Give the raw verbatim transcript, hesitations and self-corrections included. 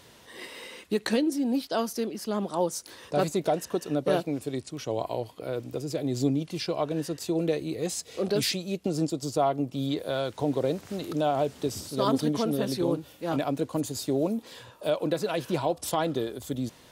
Wir können sie nicht aus dem Islam raus. Darf ich Sie ganz kurz unterbrechen, ja, für die Zuschauer auch? Das ist ja eine sunnitische Organisation, der I S. Und die Schiiten sind sozusagen die äh, Konkurrenten innerhalb des muslimischen Religion, ja, eine andere Konfession. Äh, und das sind eigentlich die Hauptfeinde für die